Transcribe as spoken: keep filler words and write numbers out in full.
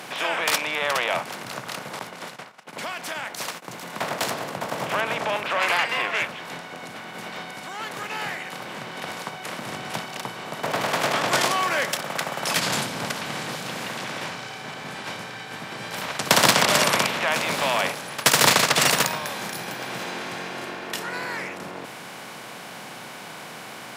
Absorbing in the area. Contact! Friendly bomb drone active. Throwing grenade! I'm reloading! Standing by.